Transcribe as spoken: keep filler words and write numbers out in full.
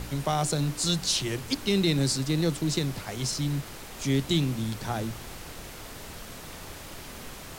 发生之前一点点的时间，就出现台新决定离开。